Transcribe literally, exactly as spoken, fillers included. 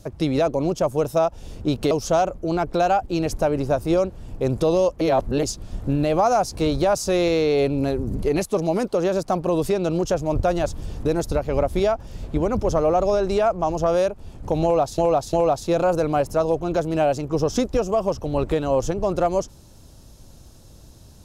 actividad con mucha fuerza y que va a causar una clara inestabilización en todo el país. Nevadas que ya se, en, en estos momentos ya se están produciendo en muchas montañas de nuestra geografía y bueno, pues a lo largo del día vamos a ver cómo las, cómo las, cómo las sierras del Maestrazgo, cuencas mineras, incluso sitios bajos como el que nos encontramos,